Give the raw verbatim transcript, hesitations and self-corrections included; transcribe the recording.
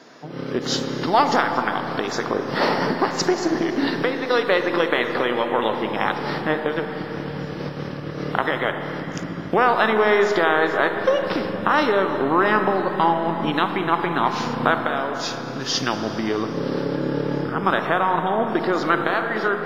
It's a long time from now, basically. That's basically, basically, basically, basically what we're looking at. Okay, good. Well, anyways, guys, I think I have rambled on enough, enough, enough about the snowmobile. I'm gonna head on home because my batteries are